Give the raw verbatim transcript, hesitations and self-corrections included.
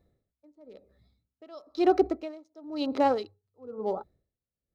En serio. Pero quiero que te quede esto muy en claro y